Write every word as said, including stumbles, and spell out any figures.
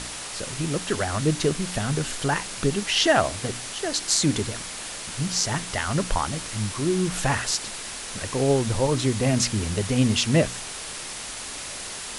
So he looked around until he found a flat bit of shell that just suited him. He sat down upon it and grew fast, like old Holger Danske in the Danish myth.